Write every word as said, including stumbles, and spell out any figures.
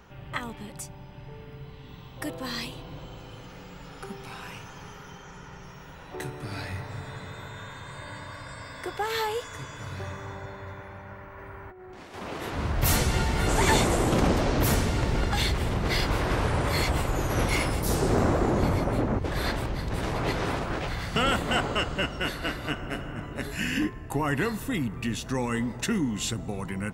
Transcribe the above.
Albert, goodbye. Goodbye. Goodbye. Goodbye. Goodbye. Quite a feat destroying two subordinate